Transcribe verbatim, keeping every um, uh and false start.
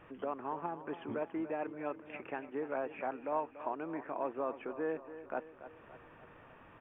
زندان‌ها هم به صورتی در میاد شکنجه و شلاق. خانمی که آزاد شده